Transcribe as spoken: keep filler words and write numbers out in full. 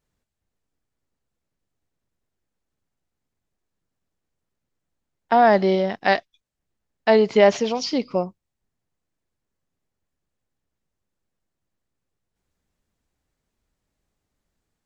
Ah, elle est, elle, elle était assez gentille, quoi.